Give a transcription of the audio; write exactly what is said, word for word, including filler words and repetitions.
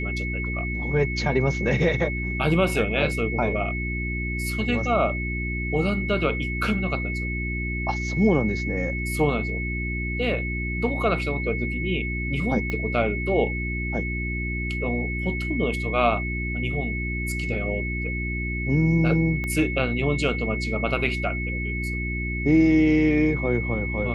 言われちゃったりとか。めっちゃありますね。ありますよね、そういうことが。はい、それが、オランダでは一回もなかったんですよ。あ、そうなんですね。そうなんですよ。で、どこから来たのって言われたときに、日本って答えると、はいはい、ほとんどの人が、日本好きだよって。うーんつあの日本人の友達がまたできたってこと言うんですよ。えー、はいはいはい。